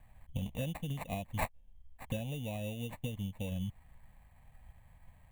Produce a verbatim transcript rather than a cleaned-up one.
When into his office, Stanley Weil was waiting for him.